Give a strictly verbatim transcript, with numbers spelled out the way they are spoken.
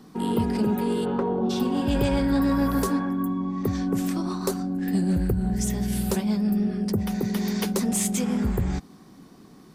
You can be here for who's a friend and still